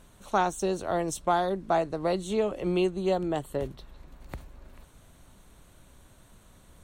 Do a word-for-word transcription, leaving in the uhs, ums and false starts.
classes are inspired by the Reggio Emilia method.